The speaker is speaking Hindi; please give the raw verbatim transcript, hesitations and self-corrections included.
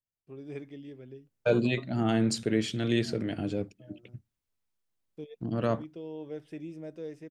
थोड़ी देर के लिए भले ही। नॉस्टैल्जिक, हाँ, इंस्पिरेशनल, ये सब में आ जाते हाँ, हैं। तो ये और आप? अभी तो वेब सीरीज में तो ऐसे